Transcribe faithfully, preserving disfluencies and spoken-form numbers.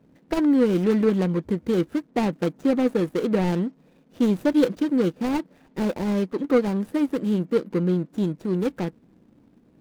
Con người luôn luôn là một thực thể phức tạp và chưa bao giờ dễ đoán. Khi xuất hiện trước người khác, ai ai cũng cố gắng xây dựng hình tượng của mình chỉn chu nhất có